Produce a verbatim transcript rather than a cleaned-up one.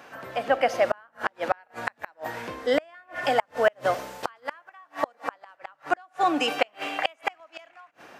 es lo que se va a llevar a cabo. Lean el acuerdo, palabra por palabra, profundicen.